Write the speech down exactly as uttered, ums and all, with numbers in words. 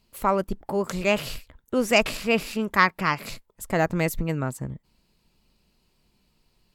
fala tipo com os ex-encarcados. Se calhar também é espinha de massa, né?